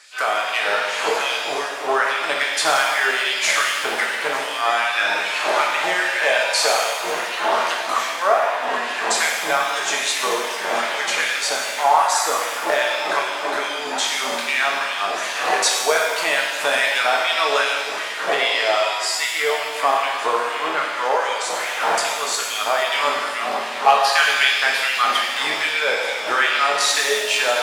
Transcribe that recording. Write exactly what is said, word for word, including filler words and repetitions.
Time here. We're, we're having a good time here eating shrimp and drinking wine, and I'm here at uh, Crux Technologies booth, which is an awesome and cool two camera. It's a webcam thing, and I'm going to let the uh, C E O and founder Varun Aroros tell us about how you're doing. Outstanding, thanks very much. You did a great on stage. Uh,